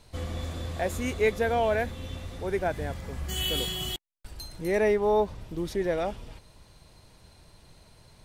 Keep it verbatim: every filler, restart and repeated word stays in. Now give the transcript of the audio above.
ऐसी एक जगह और है, वो दिखाते हैं आपको। चलो, ये रही वो दूसरी जगह।